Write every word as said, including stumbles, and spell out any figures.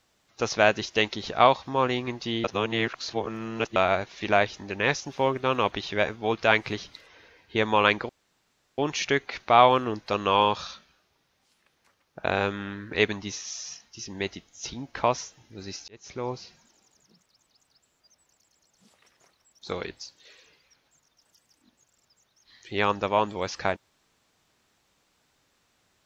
Das werde ich, denke ich, auch mal irgendwie nirgendwo, äh, vielleicht in der nächsten Folge dann, aber ich wollte eigentlich hier mal ein Grundstück bauen und danach ähm, eben dieses, diesen Medizinkasten. Was ist jetzt los? So, jetzt. Hier an der Wand, wo es kein